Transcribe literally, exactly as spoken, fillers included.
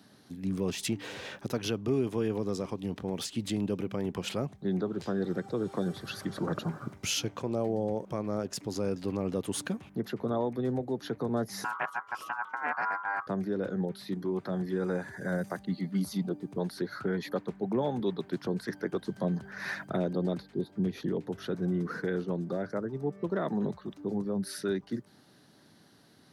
a także były wojewoda zachodniopomorski. Dzień dobry, panie pośle. Dzień dobry, panie redaktorze, kłaniam się wszystkim słuchaczom. Przekonało pana expose Donalda Tuska? Nie przekonało, bo nie mogło przekonać. Tam wiele emocji, było tam wiele e, takich wizji dotyczących e, światopoglądu, dotyczących tego, co pan e, Donald Tusk myśli o poprzednich e, rządach, ale nie było programu. No, krótko mówiąc, e, kilka